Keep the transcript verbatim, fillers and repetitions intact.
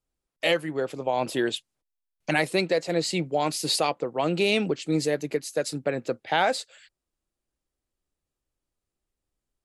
everywhere for the Volunteers. And I think that Tennessee wants to stop the run game, which means they have to get Stetson Bennett to pass.